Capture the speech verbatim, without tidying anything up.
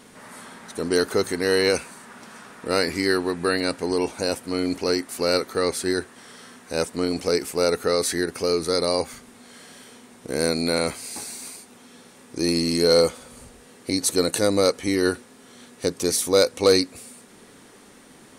It's going to be our cooking area. Right here we'll bring up a little half moon plate flat across here. Half moon plate flat across here to close that off. And uh, the uh, heat's going to come up here, hit this flat plate,